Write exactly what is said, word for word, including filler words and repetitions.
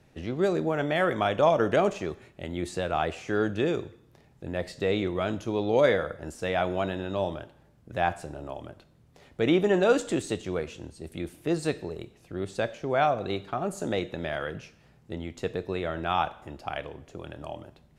You really want to marry my daughter, don't you? And you said, I sure do. The next day you run to a lawyer and say, I want an annulment. That's an annulment. But even in those two situations, if you physically, through sexuality, consummate the marriage, then you typically are not entitled to an annulment.